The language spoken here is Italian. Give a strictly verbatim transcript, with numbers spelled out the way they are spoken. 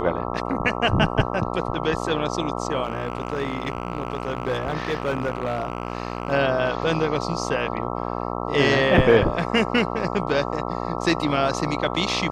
Potrebbe essere una soluzione, potrei, potrebbe anche prenderla, eh, prenderla sul serio. E... Beh, senti, ma se mi capisci